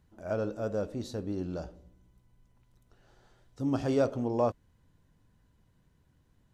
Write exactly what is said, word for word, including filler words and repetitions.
على الأذى في سبيل الله. ثم حياكم الله